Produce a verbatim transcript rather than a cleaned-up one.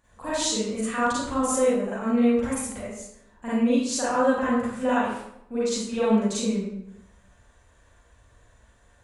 Question is how to pass over the unknown precipice and reach the other bank of life which is beyond the tomb.